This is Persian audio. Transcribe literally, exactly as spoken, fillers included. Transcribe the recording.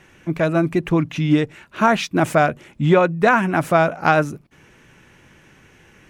کردن که ترکیه هشت نفر یا ده نفر از